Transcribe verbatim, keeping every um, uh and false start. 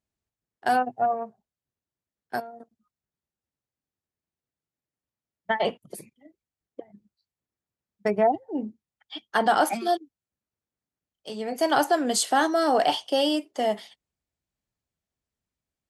آه، آه، آه. بجد؟ انا اصلا يا بنتي انا اصلا مش فاهمه هو ايه حكايه